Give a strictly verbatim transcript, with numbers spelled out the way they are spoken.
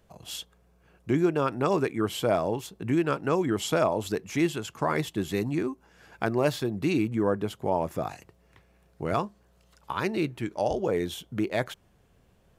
Do you not know that yourselves, do you not know yourselves that Jesus Christ is in you, unless indeed you are disqualified? Well, I need to always be ex